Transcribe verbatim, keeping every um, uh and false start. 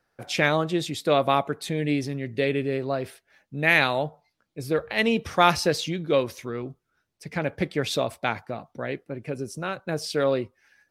challenges. You still have opportunities in your day-to-day life now. Is there any process you go through to kind of pick yourself back up, right? But because it's not necessarily